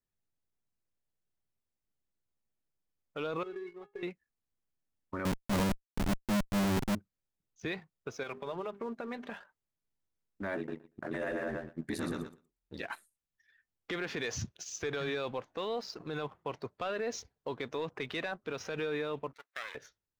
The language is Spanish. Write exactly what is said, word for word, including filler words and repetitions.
Hola Rodrigo, ¿cómo estás? Bueno, ¿Sí? Entonces respondamos una pregunta mientras. dale, dale, dale, dale. Empieza tú. Ya. ¿Qué prefieres? ¿Ser odiado por todos, menos por tus padres? ¿O que todos te quieran, pero ser odiado por tus padres?